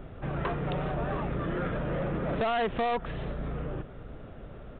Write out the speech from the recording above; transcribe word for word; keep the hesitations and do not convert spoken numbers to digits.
Sorry, folks.